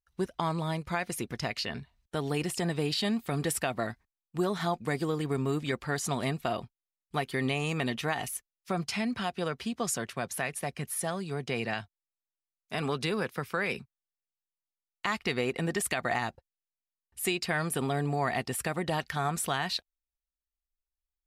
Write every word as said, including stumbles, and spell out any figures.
with online privacy protection. The latest innovation from Discover. We'll help regularly remove your personal info, like your name and address, from ten popular people search websites that could sell your data. And we'll do it for free. Activate in the Discover app. See terms and learn more at discover.com slash